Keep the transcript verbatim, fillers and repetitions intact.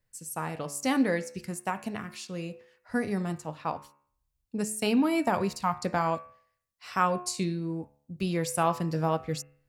societal standards, because that can actually hurt your mental health. The same way that we've talked about how to be yourself and develop your